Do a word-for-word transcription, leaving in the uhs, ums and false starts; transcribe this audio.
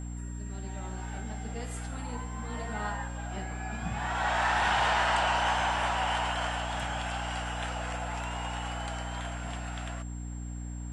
the Mardi Gras and have the best twentieth Mardi Gras ever.